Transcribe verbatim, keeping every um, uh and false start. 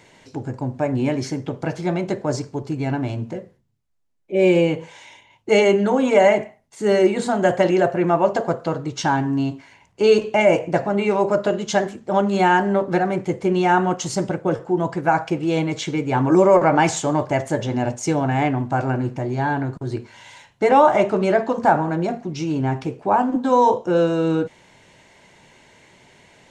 Facebook e compagnia, li sento praticamente quasi quotidianamente. E, e noi è, eh, io sono andata lì la prima volta a quattordici anni e è da quando io avevo quattordici anni, ogni anno veramente teniamo, c'è sempre qualcuno che va, che viene, ci vediamo. Loro oramai sono terza generazione, eh, non parlano italiano e così. Però ecco, mi raccontava una mia cugina che quando eh,